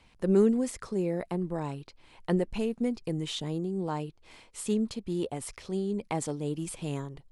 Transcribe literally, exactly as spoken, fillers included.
The moon was clear and bright, and the pavement in the shining light seemed to be as clean as a lady's hand.